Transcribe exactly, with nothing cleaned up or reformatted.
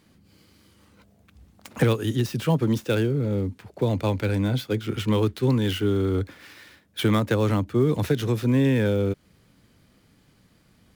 Alors, c'est toujours un peu mystérieux euh, pourquoi on part en pèlerinage. C'est vrai que je, je me retourne et je, je m'interroge un peu. En fait, je revenais... Euh,